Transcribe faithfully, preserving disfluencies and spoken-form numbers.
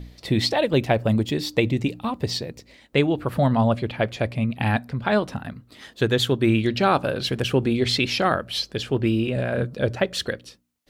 To statically typed languages, they do the opposite. They will perform all of your type checking at compile time. So this will be your Javas, or this will be your C Sharps. This will be a, a TypeScript.